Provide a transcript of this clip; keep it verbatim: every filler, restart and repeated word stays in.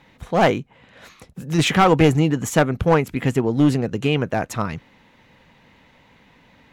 play. The Chicago Bears needed the seven points because they were losing at the game at that time.